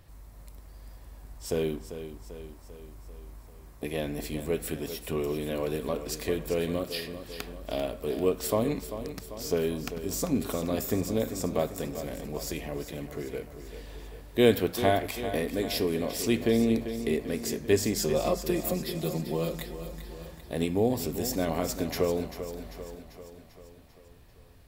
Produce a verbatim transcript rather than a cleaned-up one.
So, so, so, so, so, again, if you've read through the tutorial, you know I don't like this code very much, uh, but it works fine. So there's some kind of nice things in it and some bad things in it, and we'll see how we can improve it. Go into attack, it makes sure you're not sleeping, it makes it busy so the update function doesn't work anymore, so this now has control.